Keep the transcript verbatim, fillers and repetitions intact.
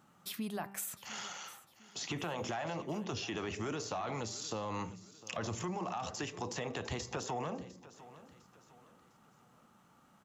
wie Lachs? Es gibt einen kleinen Unterschied, aber ich würde sagen, dass ähm, also fünfundachtzig Prozent der Testpersonen